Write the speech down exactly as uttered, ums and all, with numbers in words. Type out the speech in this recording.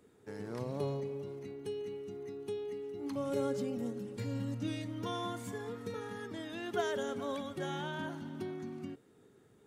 멀어지는 그 뒷모습만을 바라보다